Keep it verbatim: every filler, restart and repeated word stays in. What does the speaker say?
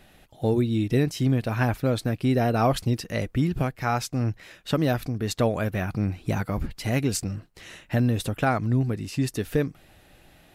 Og i denne time, der har jeg fornøjelsen at give dig et afsnit af Bilpodcasten, som i aften består af værten Jakob Terkelsen. Han står klar nu med de sidste fem